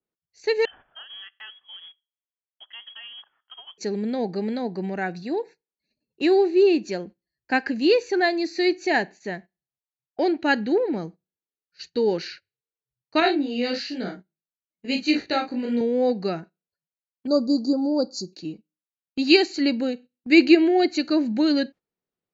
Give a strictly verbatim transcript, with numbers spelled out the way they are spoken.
Совершил много-много муравьев и увидел, как весело они суетятся. Он подумал, что ж, конечно, ведь их так много. Но бегемотики, если бы бегемотиков было